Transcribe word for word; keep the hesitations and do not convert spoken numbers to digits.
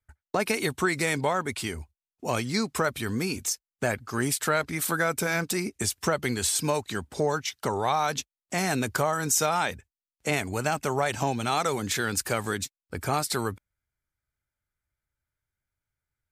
Like at your pregame barbecue. While you prep your meats, that grease trap you forgot to empty is prepping to smoke your porch, garage, and the car inside. And without the right home and auto insurance coverage, the cost to repair